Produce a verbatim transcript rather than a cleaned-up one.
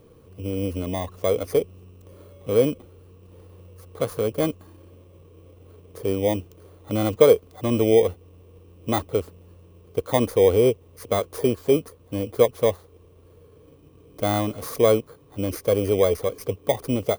Using the marker vote, that's it. We're in. Let's press it again. two, one. And then I've got it, an underwater map of the contour here. It's about two feet and then it drops off down a slope and then steadies away. So it's the bottom of that